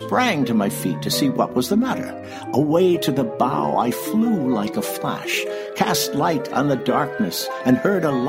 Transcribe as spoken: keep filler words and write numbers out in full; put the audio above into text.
sprang to my feet to see what was the matter. Away to the bow I flew like a flash, cast light on the darkness, and heard a